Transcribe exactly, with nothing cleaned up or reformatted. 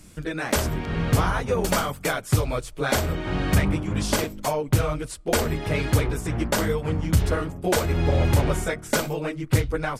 Then asked me, why your mouth got so much platinum? Thanking you to shift all young and sporty. Can't wait to see you grill when you turn forty. Born from a sex symbol and you can't pronounce